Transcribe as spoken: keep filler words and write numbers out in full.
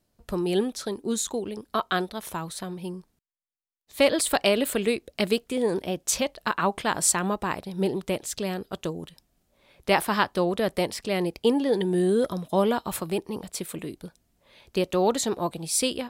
på mellemtrin, udskoling og andre fagsammenhænge. Fælles for alle forløb er vigtigheden af et tæt og afklaret samarbejde mellem dansklæreren og Dorte. Derfor har Dorte og dansklæreren et indledende møde om roller og forventninger til forløbet. Det er Dorte, som organiserer